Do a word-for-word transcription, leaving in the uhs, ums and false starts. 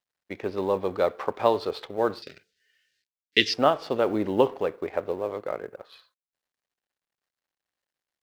because the love of God propels us towards it. It's not so that we look like we have the love of God in us.